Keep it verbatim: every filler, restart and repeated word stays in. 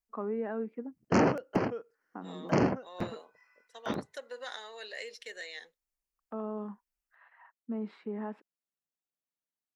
قوية قوي كده. سبحان الله. اه اه طبعا الطب بقى هو اللي قايل كده يعني. اه ماشي. هس...